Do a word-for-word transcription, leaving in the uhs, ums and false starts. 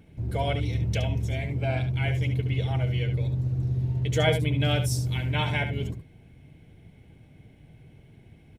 gaudy and dumb thing that I think could be on a vehicle. It drives me nuts. I'm not happy with